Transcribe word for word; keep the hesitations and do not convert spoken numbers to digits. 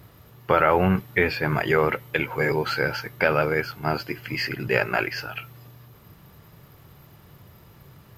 Para un S mayor, el juego se hace cada vez más difícil de analizar.